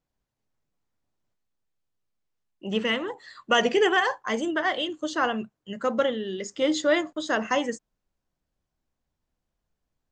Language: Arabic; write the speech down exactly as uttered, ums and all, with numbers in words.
دي فاهمة. وبعد كده بقى عايزين بقى ايه، نخش على، نكبر السكيل شوية، نخش على حيز.